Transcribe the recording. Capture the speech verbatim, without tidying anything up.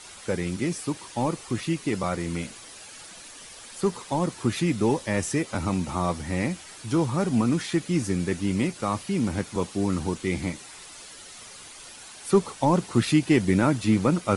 करेंगे सुख और खुशी के बारे में। सुख और खुशी दो ऐसे अहम भाव हैं जो हर मनुष्य की जिंदगी में काफी महत्वपूर्ण होते हैं। सुख और खुशी के बिना जीवन